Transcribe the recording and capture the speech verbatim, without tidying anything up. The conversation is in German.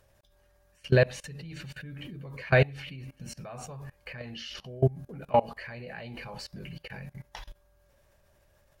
Slab City verfügt über kein fließendes Wasser, keinen Strom und auch keine Einkaufsmöglichkeiten.